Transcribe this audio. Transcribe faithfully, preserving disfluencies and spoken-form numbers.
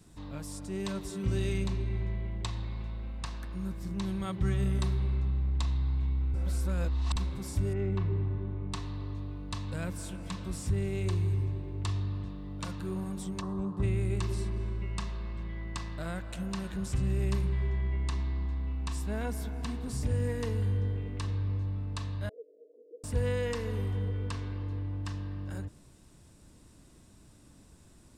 I stay out too late, nothing in my brain. It's like people say, that's what people say. I go on too many dates, I can't make them stay. Cause that's what people say, that's what people say.